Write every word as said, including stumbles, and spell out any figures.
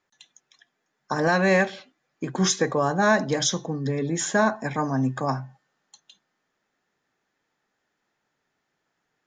Halaber, ikustekoa da Jasokunde eliza erromanikoa.